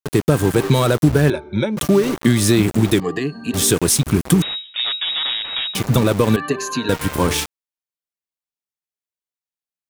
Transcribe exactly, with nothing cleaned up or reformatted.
jetez pas vos vêtements à la poubelle, même troués, usés ou démodés, ils se recyclent tous dans la borne textile la plus proche.